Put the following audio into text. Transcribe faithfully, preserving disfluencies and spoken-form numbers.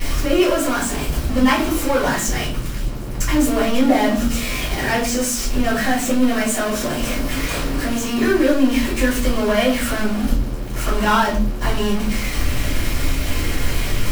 Maybe it was last night, the night before last night. I was laying in bed, and I was just, you know, kind of thinking to myself, like, crazy, you're really drifting away from from God. I mean,